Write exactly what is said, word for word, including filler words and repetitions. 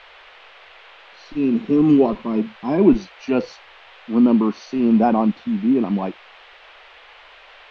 seeing him walk by, I was just remember seeing that on T V, and I'm like,